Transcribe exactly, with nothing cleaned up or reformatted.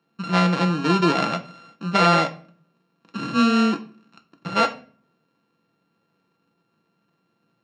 men in media that he